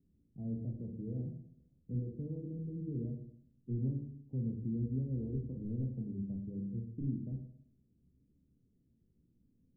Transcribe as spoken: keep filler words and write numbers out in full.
a esa sociedad. En ese orden de ideas, hemos conocido el día de hoy por medio de la comunicación escrita